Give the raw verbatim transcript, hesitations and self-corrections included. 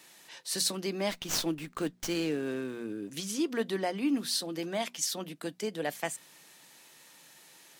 Ce sont des mers qui sont du côté euh, visible de la Lune ou ce sont des mers qui sont du côté de la face?